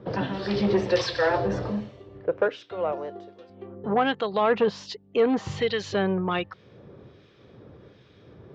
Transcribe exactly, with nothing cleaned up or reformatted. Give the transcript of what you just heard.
Uh-huh. Could you just describe the school? The first school I went to was one of the largest in-citizen migrant